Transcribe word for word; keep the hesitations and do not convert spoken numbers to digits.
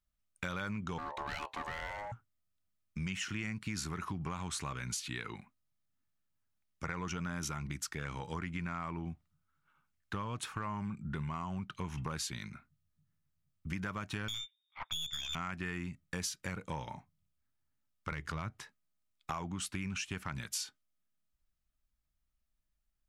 Ellen Goldbergová. Myšlienky z vrchu blahoslavenstiev. Preložené z anglického originálu Thoughts from the Mount of Blessing. Vydavateľ Nádej es er ó. Preklad Augustín Štefanec.